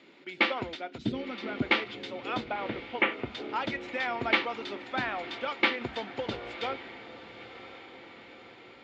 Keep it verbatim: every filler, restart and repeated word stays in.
Be thorough, got the solar gravitation, so I'm bound to pull it. I gets down like brothers are found, ducked in from bullets, gun.